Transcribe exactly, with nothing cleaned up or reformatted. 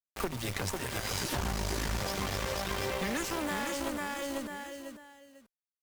Olivier Castel. Le journal. Le journal.